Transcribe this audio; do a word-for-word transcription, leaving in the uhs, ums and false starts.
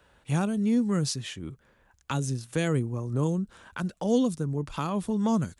He had a numerous issue, as is very well known, and all of them were powerful monarchs